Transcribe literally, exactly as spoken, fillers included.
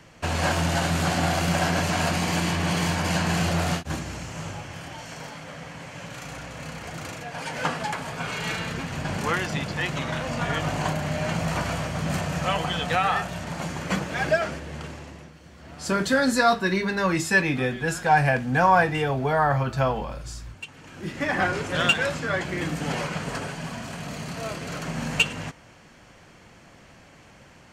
Where is he taking us, dude? Oh my God. So it turns out that even though he said he did, this guy had no idea where our hotel was. Yeah, this is the adventure I came for.